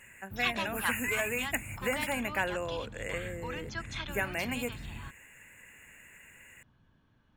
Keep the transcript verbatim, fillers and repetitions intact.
Καταλαβαίνω, δηλαδή δεν θα είναι καλό ε, για μένα γιατί